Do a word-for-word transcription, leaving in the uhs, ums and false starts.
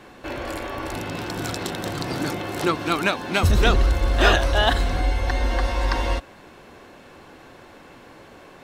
No, no, no, no, no, no!